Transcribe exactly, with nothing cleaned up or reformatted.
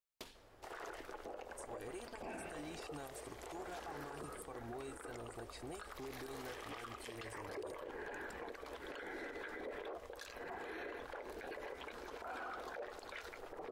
Своєрідна кристалічна структура амагів формується на значних глибинах мантії Землі.